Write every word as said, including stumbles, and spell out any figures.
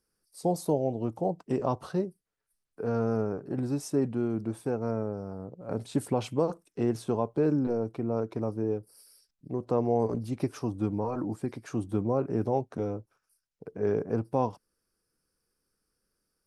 sans s'en rendre compte. Et après, euh, ils essayent de, de faire un, un petit flashback et elle se rappelle euh, qu'elle a, qu'elle avait notamment dit quelque chose de mal ou fait quelque chose de mal. Et donc, euh, elle elle part